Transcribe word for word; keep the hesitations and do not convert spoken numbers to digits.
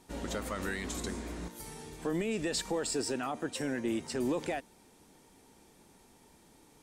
which I find very interesting. For me, this course is an opportunity to look at